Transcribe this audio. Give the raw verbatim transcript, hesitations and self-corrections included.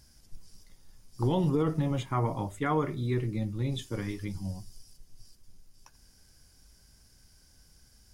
Guon wurknimmers hawwe al fjouwer jier gjin loonsferheging hân.